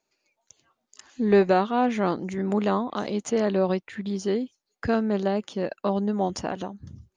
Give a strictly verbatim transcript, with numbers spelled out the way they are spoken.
Le barrage du moulin a été alors utilisé comme lac ornemental.